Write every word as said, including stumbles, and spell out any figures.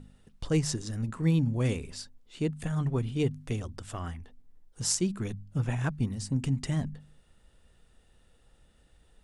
places and the green ways, she had found what he had failed to find, the secret of happiness and content.